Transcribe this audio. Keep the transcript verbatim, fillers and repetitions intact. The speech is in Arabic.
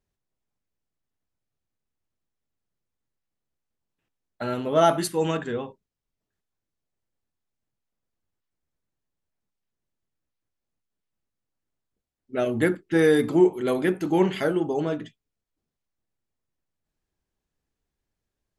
انا لما بلعب بيس بقوم اجري اه. لو جبت جو... لو جبت جون حلو بقوم اجري.